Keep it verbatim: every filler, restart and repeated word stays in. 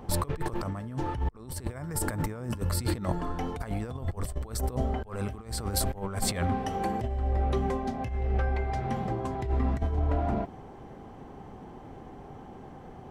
microscópico tamaño produce grandes cantidades de oxígeno, ayudado por supuesto por el grueso de su población.